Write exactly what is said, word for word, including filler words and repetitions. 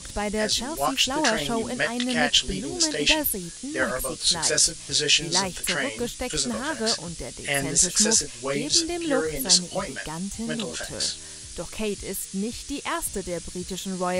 bei der Chelsea Flower Show in einem mit Blumen übersäten Maxi-Kleid. Die leicht zurückgesteckten Haare und der dezente Schmuck geben dem Look seine elegante Note. Doch Kate ist nicht die erste der britischen Royal